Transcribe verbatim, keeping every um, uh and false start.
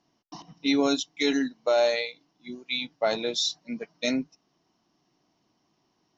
He was killed by Eurypylus in the tenth.